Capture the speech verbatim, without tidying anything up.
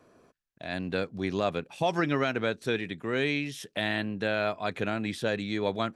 and uh, we love it. Hovering around about thirty degrees, and uh, I can only say to you, I won't